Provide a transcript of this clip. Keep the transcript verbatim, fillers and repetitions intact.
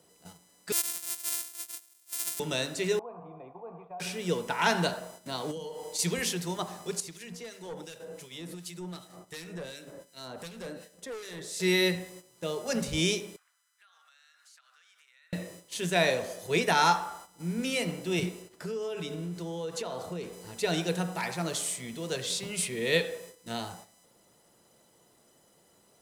啊，我们这些问题每个问题上是有答案的。那我岂不是使徒吗？我岂不是见过我们的主耶稣基督吗？等等啊，等等这些的问题，让我们晓得一点，是在回答面对哥林多教会啊这样一个他摆上了许多的心血啊。